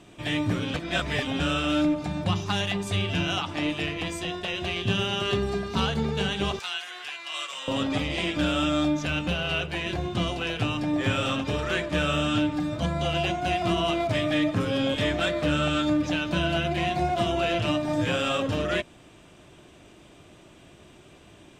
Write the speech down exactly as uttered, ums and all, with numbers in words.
كلنا بالله وحرق سلاحي لاستغلال حتى نحرر أراضينا. شباب الثورة يا بركان تطلق نار من كل مكان. شباب الثورة يا بركان.